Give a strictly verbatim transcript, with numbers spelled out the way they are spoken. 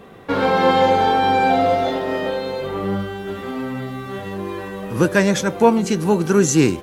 Вы, конечно, помните двух друзей,